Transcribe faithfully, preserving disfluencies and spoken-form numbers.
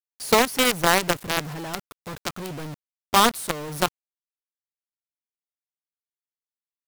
سو سے زائد افراد ہلاک اور تقریباً پانچ سو زخمی